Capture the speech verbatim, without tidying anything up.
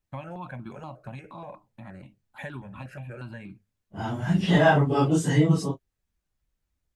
كمان هو كان بيقولها بطريقه يعني حلوه، ما حدش عارف يقولها زيه. آه، ما في عارف بقى، بس هي بس